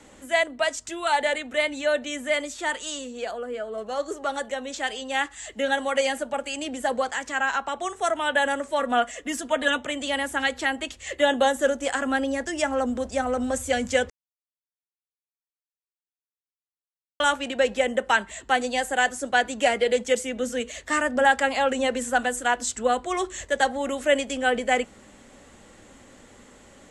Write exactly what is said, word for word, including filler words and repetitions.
Zen Batch dua dari brand Yodi Zen Syar'i. Ya Allah ya Allah, bagus banget gamis syar'inya. Dengan mode yang seperti ini bisa buat acara apapun, formal dan non formal. Disupport dengan perintingan yang sangat cantik, dengan bahan seruti Armaninya tuh yang lembut, yang lemes, yang jatuh fluffy di bagian depan. Panjangnya seratus empat puluh tiga, dada jersey busui. Karat belakang L D-nya bisa sampai seratus dua puluh. Tetap wudu friendly, tinggal ditarik